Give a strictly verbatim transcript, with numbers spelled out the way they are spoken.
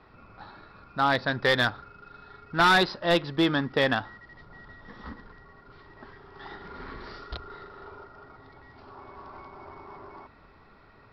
Nice antenna. Nice X-beam antenna.